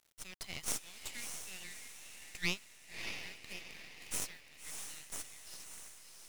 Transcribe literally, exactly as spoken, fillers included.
Saute a small tart of butter, drain, crack paper, and serve with your flat sauce.